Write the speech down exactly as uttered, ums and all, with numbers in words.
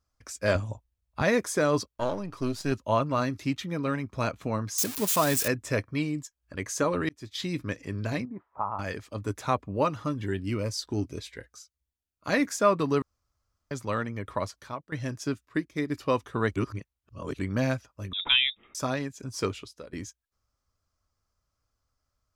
X L. I X L's all-inclusive online teaching and learning platform simplifies EdTech needs and accelerates achievement in ninety-five of the top one hundred U S school districts. I X L delivers learning across a comprehensive pre-K to twelve curriculum, including math, language, science, and social studies,